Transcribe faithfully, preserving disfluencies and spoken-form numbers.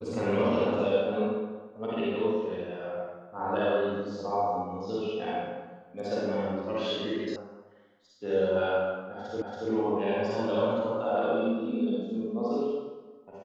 بس كان المشهد كان واكل جو في مع علاء ولي الدين الصراحة في الناظر، يعني الناس اللي ما بتتفرجش الفيديو مثلا هفتكر له، يعني مثلا لو انت اتفرجت على علاء ولي الدين فيلم الناظر